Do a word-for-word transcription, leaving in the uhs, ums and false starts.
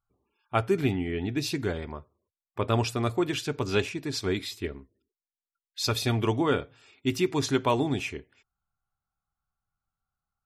А ты для нее недосягаема, потому что находишься под защитой своих стен. Совсем другое – идти после полуночи